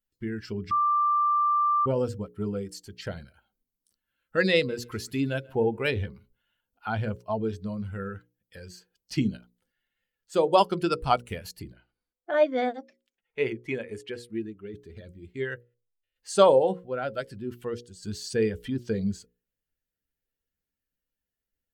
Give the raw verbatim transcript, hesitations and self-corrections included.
spiritual as well as what relates to China. Her name is Christina Kuo Graham. I have always known her as Tina. So welcome to the podcast, Tina. Hi, Vic. Hey, Tina, it's just really great to have you here. So what I'd like to do first is just say a few things.